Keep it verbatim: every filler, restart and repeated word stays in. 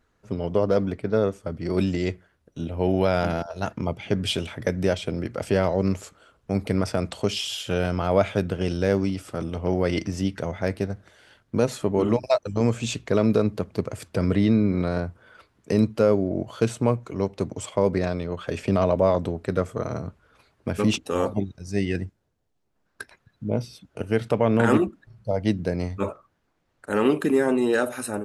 في الموضوع ده قبل كده، فبيقول لي ايه اللي هو مم. لا ما بحبش الحاجات دي عشان بيبقى فيها عنف. ممكن مثلا تخش مع واحد غلاوي فاللي هو يأذيك او حاجة كده. بس فبقول لهم مم. لا، اللي هو ما فيش الكلام ده. انت بتبقى في التمرين آه، انت وخصمك اللي هو بتبقوا صحاب يعني وخايفين على بعض وكده، فما فيش بالظبط اه. الأذية دي. بس غير طبعا ان هو أنا بيبقى ممكن ممتع جدا يعني. انا ممكن يعني ابحث عن